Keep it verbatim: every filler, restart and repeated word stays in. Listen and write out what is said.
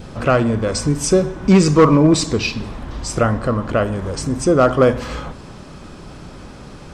krajnje desnice, izborno uspešnim strankama krajnje desnice. Dakle,